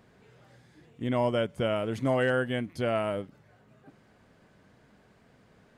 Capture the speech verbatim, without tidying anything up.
you know, that uh, there's no arrogant uh,